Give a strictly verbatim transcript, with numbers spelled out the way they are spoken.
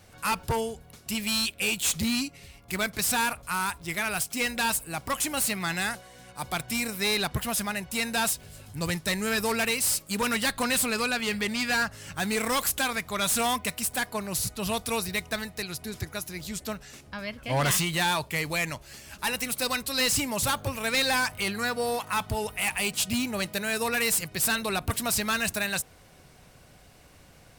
Apple T V H D, que va a empezar a llegar a las tiendas la próxima semana. A partir de la próxima semana en tiendas, noventa y nueve dólares. Y bueno, ya con eso le doy la bienvenida a mi rockstar de corazón, que aquí está con nosotros directamente en los estudios de Tencaster en Houston. A ver, ¿qué? Ahora ya? sí, ya, ok, bueno. Ahí la tiene usted. Bueno, entonces le decimos, Apple revela el nuevo Apple H D, noventa y nueve dólares. Empezando la próxima semana, estará en las